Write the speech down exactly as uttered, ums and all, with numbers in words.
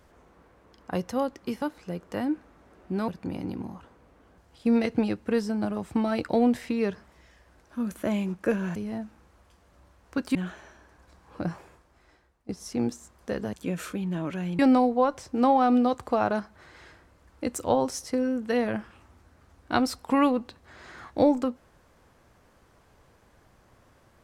I thought if I felt like them, no one hurt me anymore. He made me a prisoner of my own fear. Oh, thank God. Yeah. But you... Well, it seems that I... You're free now, right? You know what? No, I'm not, Clara. It's all still there. I'm screwed. All the...